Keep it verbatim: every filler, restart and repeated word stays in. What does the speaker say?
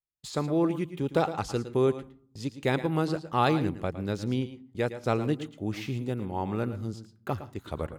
سنٛبھول یہِ تیوٗتاہ اَصٕل پٲٹھۍ زِ کیمپہٕ منٛزٕ آیہِ نہٕ بد نظمی یا ژلنٕچ کوٗششہِ ہِنٛدٮ۪ن معاملن ہٕنٛز کانٛہہ تہِ خبر۔